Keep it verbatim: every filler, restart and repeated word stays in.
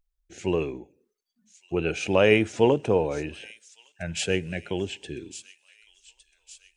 flew, with a sleigh full of toys, and Saint Nicholas too.